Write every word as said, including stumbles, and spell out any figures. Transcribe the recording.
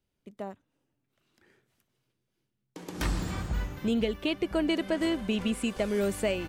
வித்தார். நீங்கள் கேட்டுக்கொண்டிருப்பது பிபிசி தமிழோசை.